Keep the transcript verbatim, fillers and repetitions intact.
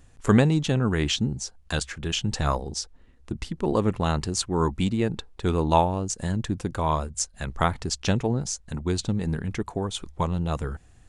For many generations, as tradition tells, the people of Atlantis were obedient to the laws and to the gods, and practiced gentleness and wisdom in their intercourse with one another.